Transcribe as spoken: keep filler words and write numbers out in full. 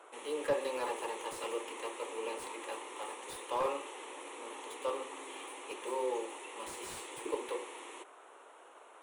Bandingkan dengan rata-rata salur kita per bulan sekitar empat ratus ton, lima ratus ton, itu masih cukup untuk